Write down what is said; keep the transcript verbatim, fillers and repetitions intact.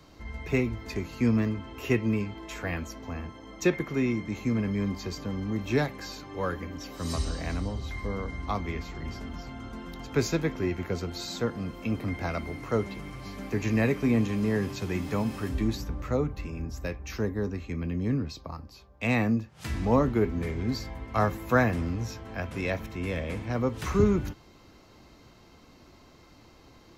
pig to human kidney transplant. Typically, the human immune system rejects organs from other animals for obvious reasons, specifically because of certain incompatible proteins. They're genetically engineered so they don't produce the proteins that trigger the human immune response. And more good news, our friends at the F D A have approved